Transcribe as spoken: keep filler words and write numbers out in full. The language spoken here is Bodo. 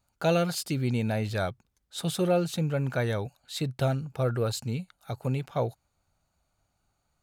कालार्स टिभिनि नायजाब ससुराल सिमरन का आव सिद्धांत भरद्वाजनि आखुनि फाव।